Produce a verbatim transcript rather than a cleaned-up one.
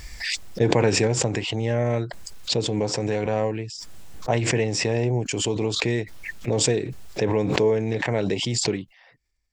Me parece bastante genial, o sea, son bastante agradables. A diferencia de muchos otros que, no sé, de pronto en el canal de History.